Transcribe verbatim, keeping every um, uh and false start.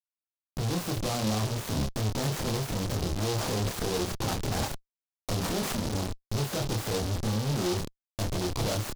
This is Brian Robinson, and thanks for listening to the Real Soul Stories podcast. Unfortunately, this episode has been removed at the request